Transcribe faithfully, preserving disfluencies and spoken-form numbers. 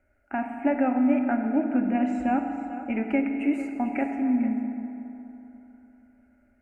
A flagorné un groupe d'achats et le cactus en catimini.